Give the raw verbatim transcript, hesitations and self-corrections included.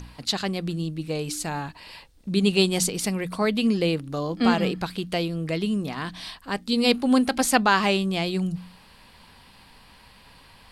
at saka niya binibigay sa binigay niya sa isang recording label para mm-hmm. ipakita yung galing niya. At yun nga, pumunta pa sa bahay niya yung